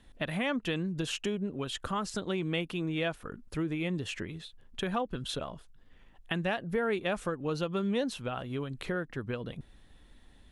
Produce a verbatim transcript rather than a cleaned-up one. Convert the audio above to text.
At Hampton, the student was constantly making the effort through the industries to help himself, and that very effort was of immense value in character building.